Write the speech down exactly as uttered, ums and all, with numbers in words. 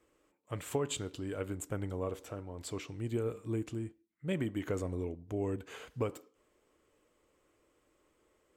Unfortunately, I've been spending a lot of time on social media lately, maybe because I'm a little bored, but